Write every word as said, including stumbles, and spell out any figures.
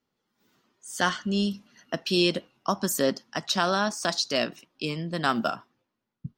Sahni appeared opposite Achala Sachdev in the number.